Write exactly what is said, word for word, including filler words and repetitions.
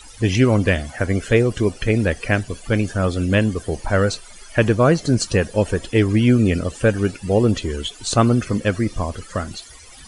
The Girondins, having failed to obtain their camp of twenty thousand men before Paris, had devised instead of it a reunion of Federate volunteers summoned from every part of France.